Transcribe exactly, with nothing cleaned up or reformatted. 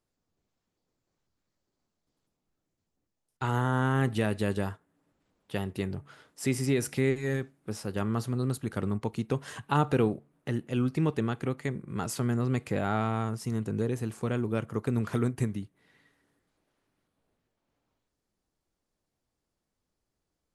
Ah, ya, ya, ya. Ya entiendo. Sí, sí, sí, es que pues allá más o menos me explicaron un poquito. Ah, pero el, el último tema creo que más o menos me queda sin entender es el fuera de lugar. Creo que nunca lo entendí.